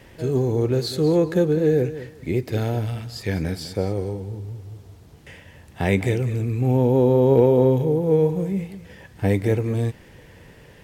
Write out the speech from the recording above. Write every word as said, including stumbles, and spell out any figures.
ለሱ ክብር ጌታ ሲያነሳው አይገርምም ሆይ አይገርምም